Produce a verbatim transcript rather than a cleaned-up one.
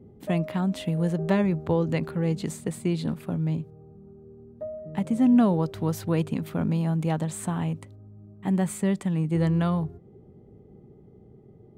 foreign country was a very bold and courageous decision for me. I didn't know what was waiting for me on the other side, and I certainly didn't know